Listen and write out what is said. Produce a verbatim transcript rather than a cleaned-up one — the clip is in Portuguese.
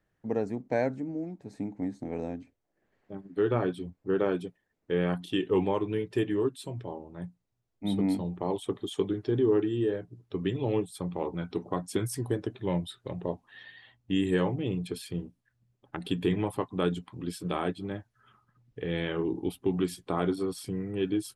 O Brasil perde muito, assim, com isso, na verdade. É, verdade, verdade. É, aqui eu moro no interior de São Paulo, né? Sou de Uhum. São Paulo, só que eu sou do interior e é, tô bem longe de São Paulo, né? Tô quatrocentos e cinquenta quilômetros de São Paulo. E realmente, assim, aqui tem uma faculdade de publicidade, né? É, o- os publicitários, assim, eles